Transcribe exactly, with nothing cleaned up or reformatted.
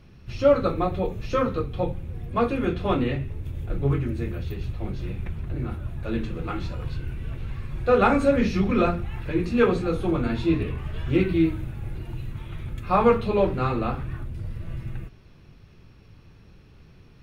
short mato short top mato be tone gobe 좀 제가 시 통지 아니가 달린트가 랑샤로지 다 랑사비 죽을라 여기 틀려봤을 때 소문 나시데 얘기 하버드 톨업 나라